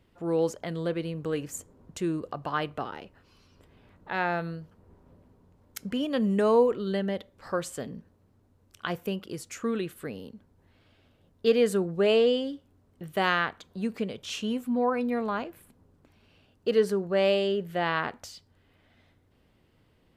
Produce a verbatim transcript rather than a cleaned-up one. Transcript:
rules and limiting beliefs to abide by. Um, being a no-limit person, I think, is truly freeing. It is a way that you can achieve more in your life. It is a way that